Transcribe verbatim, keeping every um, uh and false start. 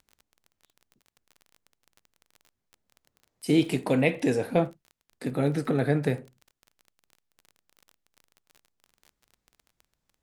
Sí, que conectes, ajá. Que conectes con la gente.